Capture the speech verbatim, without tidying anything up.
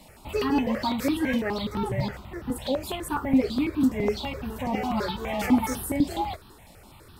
However, by visiting Wellington Zoo is also something that you can do taking from home, and it's essential